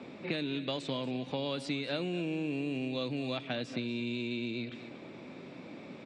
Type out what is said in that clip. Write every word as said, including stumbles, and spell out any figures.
البصر خاسئا وهو حسير